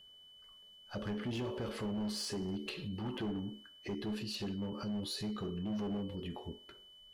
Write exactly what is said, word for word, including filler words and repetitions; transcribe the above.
Après plusieurs performances scéniques, Bootaloo est officiellement annoncé comme nouveau membre du groupe.